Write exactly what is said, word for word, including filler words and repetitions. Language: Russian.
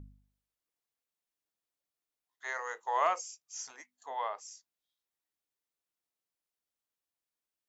первый класс slick класс